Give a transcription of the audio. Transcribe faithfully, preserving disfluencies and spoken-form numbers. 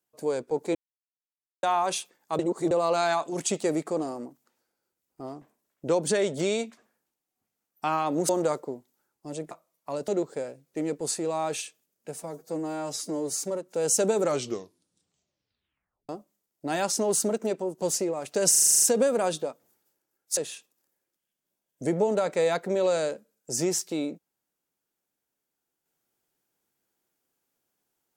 tvoje pokyny. Dáš, aby duchy dělal, ale já určitě vykonám. A? Dobře, jdi a musím kondaku. On říká, ale to duche, ty mě posíláš de facto na jasnou smrt, to je sebevražda. A? Na jasnou smrt mě posíláš, to je sebevražda. Chceš. Vybondáke, jakmile zjistí,